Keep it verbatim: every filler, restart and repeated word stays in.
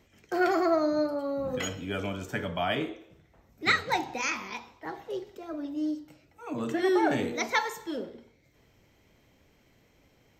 Oh. Okay, you guys want to just take a bite? Not like that. Not like that. We need. Oh, let's take a bite. Let's have a spoon.